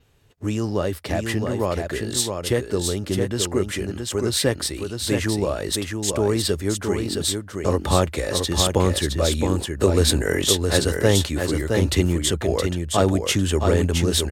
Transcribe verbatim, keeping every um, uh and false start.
Real-life captioned eroticas. Check the link in the description for the sexy, visualized stories of your dreams. Our podcast is sponsored by you, the listeners. As a thank you for your continued support, I would choose a random listener